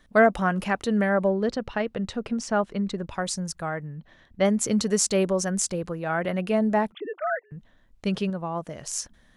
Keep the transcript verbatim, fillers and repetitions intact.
Whereupon Captain Marable lit a pipe and took himself into the parson's garden, thence into the stables and stable-yard, and again back to the garden, thinking of all this.